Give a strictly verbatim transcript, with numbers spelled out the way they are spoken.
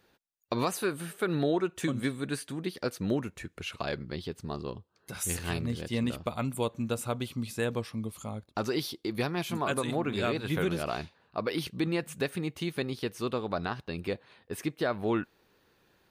Aber was für, für ein Modetyp, und wie würdest du dich als Modetyp beschreiben, wenn ich jetzt mal so Das kann ich dir nicht beantworten, das habe ich mich selber schon gefragt. Also ich, wir haben ja schon mal also über ich, Mode geredet, ja, fällt mir gerade ein. Aber ich bin jetzt definitiv, wenn ich jetzt so darüber nachdenke, es gibt ja wohl